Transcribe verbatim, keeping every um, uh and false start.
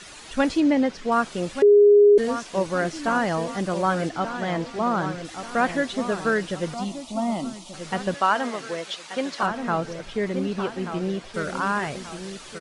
twenty minutes walking over a stile and along an upland lawn brought her to the verge of a deep glen, at the bottom of which Hintock House appeared immediately beneath her eye.